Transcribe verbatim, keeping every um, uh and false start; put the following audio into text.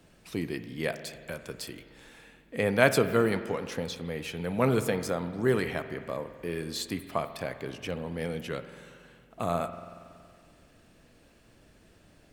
completed yet at the T. And that's a very important transformation. And one of the things I'm really happy about is Steve Poptak as general manager. Uh,